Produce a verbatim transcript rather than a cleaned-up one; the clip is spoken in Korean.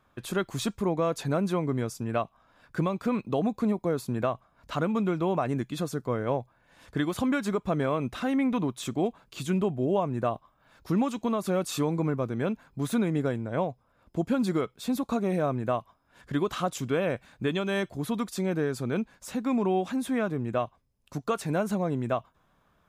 매출의 구십 퍼센트가 재난지원금이었습니다. 그만큼 너무 큰 효과였습니다. 다른 분들도 많이 느끼셨을 거예요. 그리고 선별 지급하면 타이밍도 놓치고 기준도 모호합니다. 굶어 죽고 나서야 지원금을 받으면 무슨 의미가 있나요? 보편 지급 신속하게 해야 합니다. 그리고 다 주되 내년에 고소득층에 대해서는 세금으로 환수해야 됩니다. 국가 재난 상황입니다.